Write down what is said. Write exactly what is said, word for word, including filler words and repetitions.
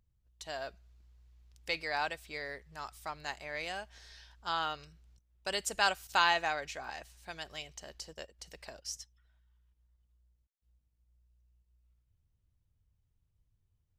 to figure out if you're not from that area. Um, but it's about a five hour drive from Atlanta to the to the coast.